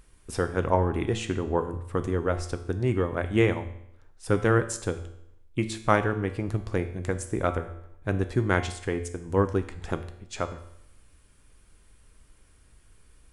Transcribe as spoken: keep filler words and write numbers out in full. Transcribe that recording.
Sir had already issued a warrant for the arrest of the Negro at Yale, so there it stood, each fighter making complaint against the other, and the two magistrates in lordly contempt of each other.